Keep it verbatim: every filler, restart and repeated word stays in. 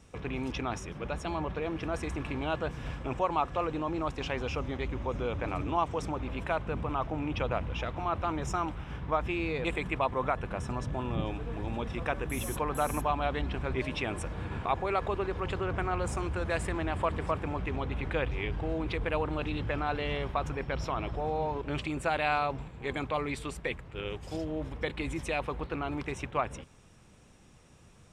Mărturie mincinoase. Vă dați seama, mărturia mincinoasă este incriminată în forma actuală din o mie nouă sute șaizeci și opt din vechiul cod penal. Nu a fost modificată până acum niciodată. Și acum Tamnesam va fi efectiv abrogată, ca să nu spun modificată pe aici pe acolo, dar nu va mai avea niciun fel de eficiență. Apoi la codul de procedură penală sunt de asemenea foarte, foarte multe modificări, cu începerea urmăririi penale față de persoană, cu înștiințarea eventualului suspect, cu percheziția făcută în anumite situații.